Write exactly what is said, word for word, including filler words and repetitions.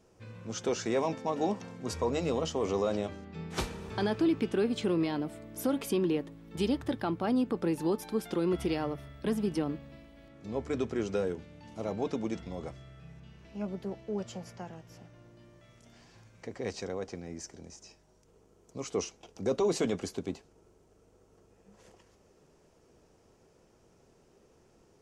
Ну что ж, я вам помогу в исполнении вашего желания. Анатолий Петрович Румянов, сорок семь лет, директор компании по производству стройматериалов, разведен. Но предупреждаю, работы будет много. Я буду очень стараться. Какая очаровательная искренность. Ну что ж, готовы сегодня приступить?